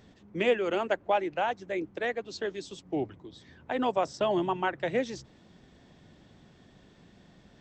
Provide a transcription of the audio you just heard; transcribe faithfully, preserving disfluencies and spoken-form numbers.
melhorando a qualidade da entrega dos serviços públicos. A inovação é uma marca registrada